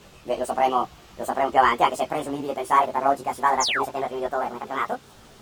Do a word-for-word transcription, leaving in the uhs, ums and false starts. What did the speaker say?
Beh, lo sapremo, lo sapremo più avanti, anche se è presumibile pensare che per logica si vada verso fine settembre, primi di ottobre come campionato.